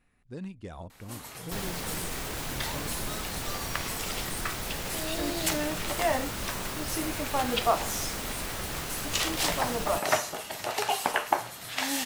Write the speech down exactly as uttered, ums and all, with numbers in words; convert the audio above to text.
Then he galloped on. Again, let's see if we can find the bus. Let's see if we can find the bus.